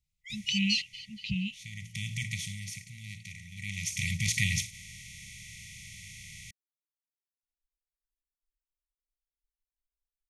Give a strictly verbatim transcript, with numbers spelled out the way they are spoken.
Ok, ok. Sobre todo porque son así como de terror y las trampas que les...